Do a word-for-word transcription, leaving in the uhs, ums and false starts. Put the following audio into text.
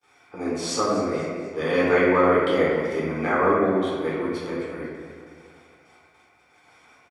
And then suddenly, there they were again within the narrow walls of Edward's bedroom.